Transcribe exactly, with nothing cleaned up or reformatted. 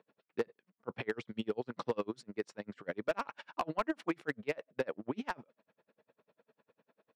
that prepares meals and clothes and gets things ready. But I, I wonder if we forget that we have